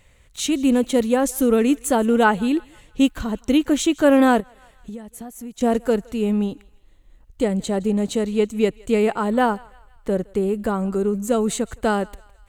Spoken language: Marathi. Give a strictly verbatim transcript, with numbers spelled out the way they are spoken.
ची दिनचर्या सुरळीत चालू राहील ही खात्री कशी करणार याचाच विचार करतेय मी. त्यांच्या दिनचर्येत व्यत्यय आला तर ते गांगरून जाऊ शकतात.